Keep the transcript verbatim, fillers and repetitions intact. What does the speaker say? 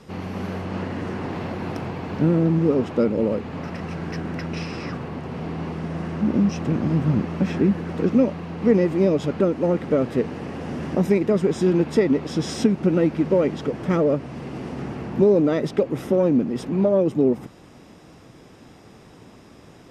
Um, what else don't I like? What else don't I like? Actually, there's not really anything else I don't like about it. I think it does what it says in the tin. It's a super naked bike. It's got power. More than that, it's got refinement. It's miles more.